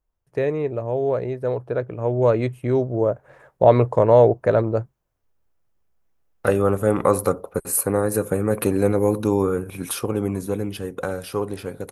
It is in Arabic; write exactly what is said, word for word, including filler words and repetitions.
تاني اللي هو ايه، زي ما قلت لك، اللي هو يوتيوب و... واعمل قناة والكلام ده. ايوه انا فاهم قصدك، بس انا عايز افهمك اللي انا برضو الشغل بالنسبه لي مش هيبقى شغل شركات